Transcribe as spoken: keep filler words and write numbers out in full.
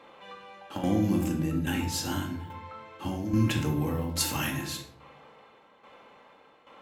Home of the midnight sun, home to the world's finest.